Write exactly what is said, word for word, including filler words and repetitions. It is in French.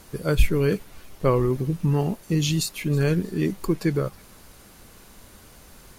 est assurée par le groupement Egis Tunnels et Coteba.